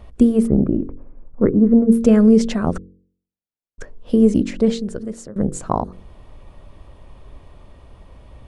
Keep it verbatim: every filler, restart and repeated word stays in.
These, indeed, were even in Stanley's childhood hazy traditions of the servants' hall.